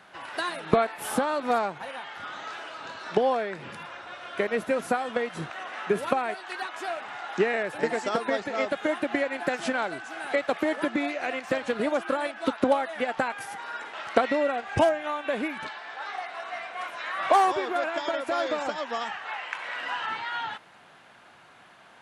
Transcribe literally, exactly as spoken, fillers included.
But Salva, boy, can he still salvage this fight? Yes, because it appeared, to, it appeared to be an intentional. It appeared to be an intentional. He was trying to thwart the attacks. Taduran pouring on the heat. Oh, big right hand by Salva.